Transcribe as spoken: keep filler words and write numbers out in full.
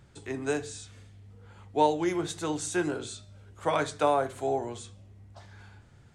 in this. While we were still sinners, Christ died for us.